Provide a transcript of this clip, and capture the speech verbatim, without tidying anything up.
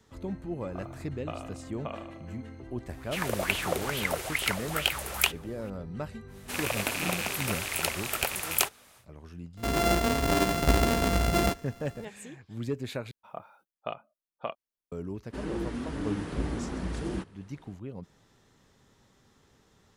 Partons pour la très belle station du Haut-Takam. Nous retrouvons cette semaine eh bien, Marie-Florentine Humain. Alors je l'ai dit. Merci. Vous êtes chargé. Le Haut-Takam, on va prendre le temps de découvrir.